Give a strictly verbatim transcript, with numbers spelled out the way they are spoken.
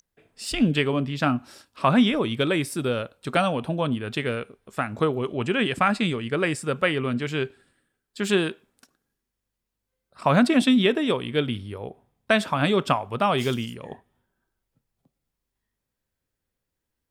性这个问题上好像也有一个类似的，就刚才我通过你的这个反馈，我我觉得也发现有一个类似的悖论，就是就是好像健身也得有一个理由，但是好像又找不到一个理由。